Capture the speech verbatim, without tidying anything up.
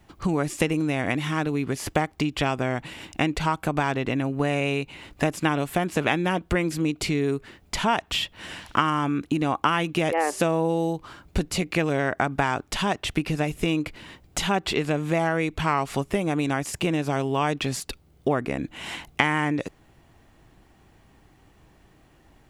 who are sitting there, and how do we respect each other and talk about it in a way that's not offensive? And that brings me to touch. Um, you know, I get yes. so particular about touch because I think touch is a very powerful thing. I mean, our skin is our largest organ, and